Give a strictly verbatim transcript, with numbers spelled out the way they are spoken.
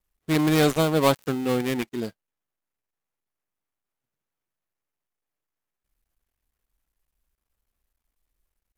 Filmini yazan ve başrolünü oynayan ikili.